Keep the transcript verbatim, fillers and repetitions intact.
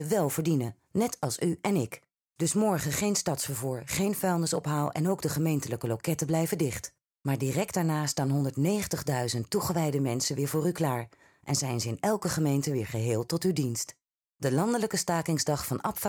wel verdienen, net als u en ik. Dus morgen geen stadsvervoer, geen vuilnisophaal en ook de gemeentelijke loketten blijven dicht. Maar direct daarna staan honderdnegentigduizend toegewijde mensen weer voor u klaar en zijn ze in elke gemeente weer geheel tot uw dienst. De landelijke stakingsdag van Abfa